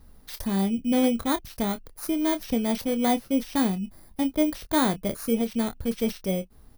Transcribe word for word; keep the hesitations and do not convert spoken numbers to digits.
Time, knowing Klopstock, she loves him as her lifeless son, and thanks God that she has not persisted.